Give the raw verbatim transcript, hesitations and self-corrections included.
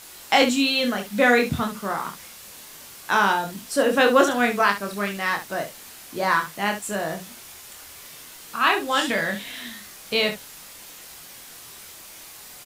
edgy and, like, very punk rock. Um, so if I wasn't wearing black, I was wearing that, but, yeah, that's a... Uh, I wonder if